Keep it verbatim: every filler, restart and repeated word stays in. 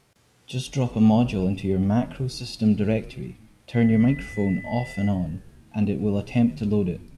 Just drop a module into your macro system directory, turn your microphone off and on, and it will attempt to load it.